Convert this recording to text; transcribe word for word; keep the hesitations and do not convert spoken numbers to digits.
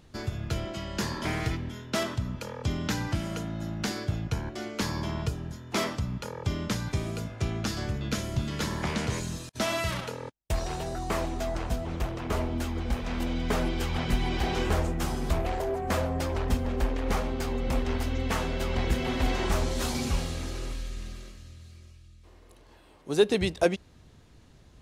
Vous êtes habitué